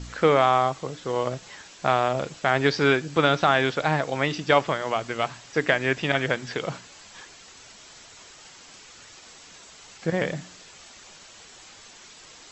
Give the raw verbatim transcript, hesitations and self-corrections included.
课啊，或者说，呃，反正就是不能上来就说，哎，我们一起交朋友吧，对吧？这感觉听上去很扯。对。